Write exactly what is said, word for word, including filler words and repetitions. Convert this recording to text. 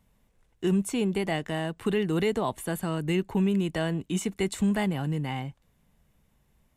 음치인데다가 부를 노래도 없어서 늘 고민이던 이십 대 중반의 어느 날